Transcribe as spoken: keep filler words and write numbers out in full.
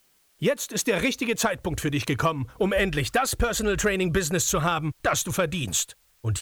Jetzt ist der richtige Zeitpunkt für dich gekommen, um endlich das Personal Training Business zu haben, das du verdienst. Und